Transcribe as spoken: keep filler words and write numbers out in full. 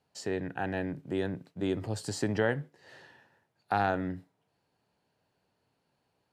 and then the the imposter syndrome. Um,